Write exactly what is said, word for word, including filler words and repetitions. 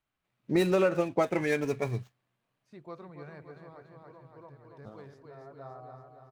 Mil dólares son cuatro millones de pesos. Sí, cuatro millones de pesos. Pues, la, la,